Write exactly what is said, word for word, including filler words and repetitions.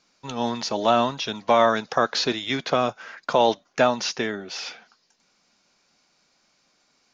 owns a lounge and bar in Park City, Utah called Downstairs.